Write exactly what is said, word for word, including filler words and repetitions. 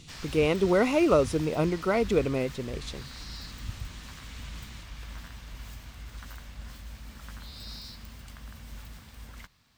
began to wear halos in the undergraduate imagination.